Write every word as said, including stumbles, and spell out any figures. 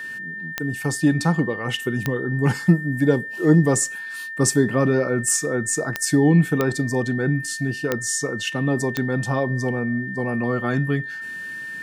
bin ich fast jeden Tag überrascht, wenn ich mal irgendwo wieder irgendwas, was wir gerade als, als Aktion vielleicht im Sortiment nicht als, als Standardsortiment haben, sondern, sondern neu reinbringen.